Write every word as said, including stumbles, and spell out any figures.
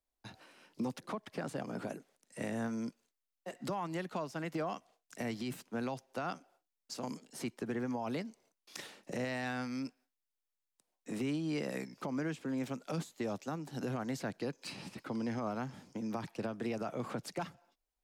Något kort kan jag säga om mig själv. Daniel Karlsson heter jag. Jag är gift med Lotta som sitter bredvid Malin. Vi kommer ursprungligen från Östergötland. Det hör ni säkert. Det kommer ni höra. Min vackra breda östgötska.